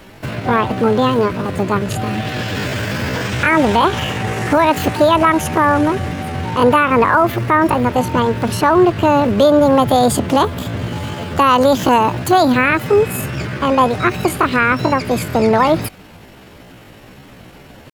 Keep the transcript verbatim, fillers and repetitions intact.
waar het moderne Rotterdam staat. Aan de weg hoor het verkeer langskomen. En daar aan de overkant, en dat is mijn persoonlijke binding met deze plek, daar liggen twee havens. En bij die achterste haven, dat is de Lloyd.